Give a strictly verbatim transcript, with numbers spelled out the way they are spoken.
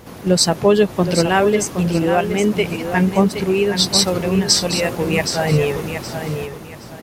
Los apoyos controlables individualmente están construidos sobre una sólida cubierta de nieve.